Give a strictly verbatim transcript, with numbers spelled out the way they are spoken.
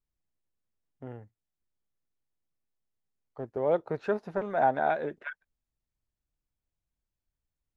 مم. كنت بقول كنت شفت فيلم يعني.